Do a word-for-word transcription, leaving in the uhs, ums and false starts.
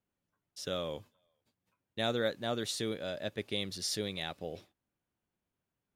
So now they're at, now they're suing. Uh, Epic Games is suing Apple